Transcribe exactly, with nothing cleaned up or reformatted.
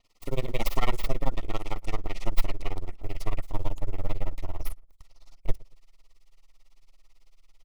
for me to be a fast sleeper, but not have to have my head bent down like when I try to fall over my regular pillows.